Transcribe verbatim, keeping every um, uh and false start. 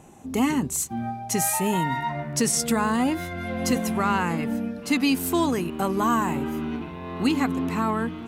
Dance, to sing, to strive, to thrive, to be fully alive. We have the power